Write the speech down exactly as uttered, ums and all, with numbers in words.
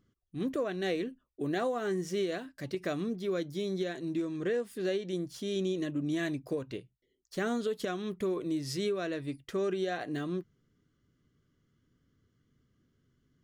Mto wa Nile unaoanzia katika mji wa Jinja ndio mrefu zaidi nchini na duniani kote. Chanzo cha mto ni ziwa la Victoria na mto